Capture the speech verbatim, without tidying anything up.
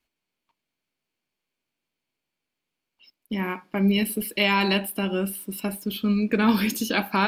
Ja, bei mir ist es eher Letzteres. Das hast du schon genau richtig erfahren.